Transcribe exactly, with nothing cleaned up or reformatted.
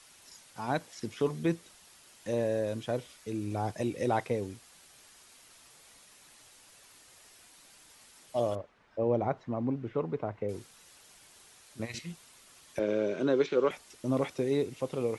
عدس بشوربة، آه مش عارف الع... ال- العكاوي. اه، هو العدس معمول بشوربة عكاوي. ماشي. آه انا يا باشا رحت انا رحت ايه الفترة اللي